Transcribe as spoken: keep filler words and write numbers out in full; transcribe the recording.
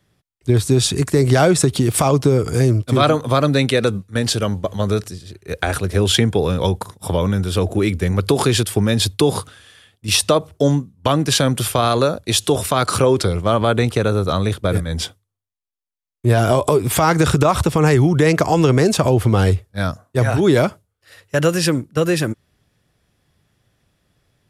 Dus, dus ik denk juist dat je fouten... Hey, waarom, waarom denk jij dat mensen dan... Want dat is eigenlijk heel simpel en ook gewoon... en dat is ook hoe ik denk. Maar toch is het voor mensen toch... die stap om bang te zijn om te falen... is toch vaak groter. Waar, waar denk jij dat het aan ligt bij ja. de mensen? Ja, oh, oh, vaak de gedachte van... Hey, hoe denken andere mensen over mij? Ja, ja, ja. boeien. Ja, dat is hem. Dat is hem.